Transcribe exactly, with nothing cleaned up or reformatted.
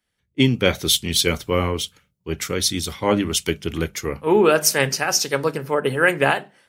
in Bathurst, New South Wales, where Tracy is a highly respected lecturer. Oh, that's fantastic. I'm looking forward to hearing that.